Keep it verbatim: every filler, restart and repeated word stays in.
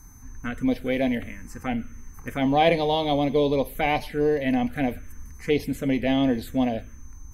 Not too much weight on your hands. If I'm if I'm riding along, I want to go a little faster and I'm kind of chasing somebody down or just want to